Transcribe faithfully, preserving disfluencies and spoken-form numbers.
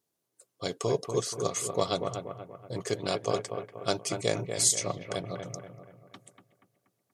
Mae pob gwrthgorff gwahanol yn cydnabod antigen estron penodol.